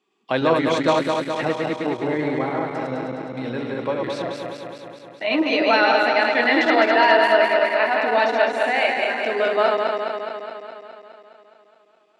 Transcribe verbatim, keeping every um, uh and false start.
I love your stuff. Tell people where you are. Tell me a little bit about yourself. Thank you. Wow, it's like after an intro like that, it's like, like I have to watch what I say. I have to live up.